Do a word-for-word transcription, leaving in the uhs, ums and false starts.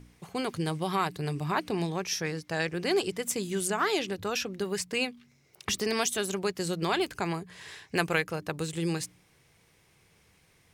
рахунок набагато-набагато молодшої за те людини, і ти це юзаєш для того, щоб довести, що ти не можеш цього зробити з однолітками, наприклад, або з людьми